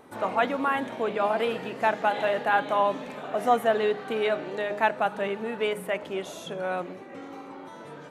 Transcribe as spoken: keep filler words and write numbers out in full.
A hagyományt, hogy a régi Kárpátalja, tehát az azelőtti kárpátaljai művészek is